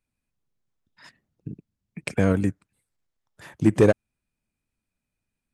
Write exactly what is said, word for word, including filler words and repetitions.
Claro, li- literal.